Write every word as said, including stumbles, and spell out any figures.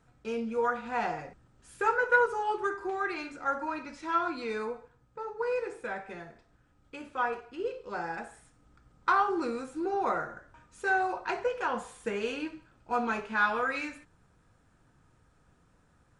in your head. Some of those old recordings are going to tell you, but wait a second, if I eat less, I'll lose more. So I think I'll save on my calories.